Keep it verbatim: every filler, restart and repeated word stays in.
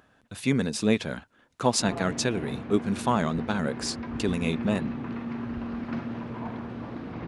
A few minutes later, Cossack artillery opened fire on the barracks, killing eight men.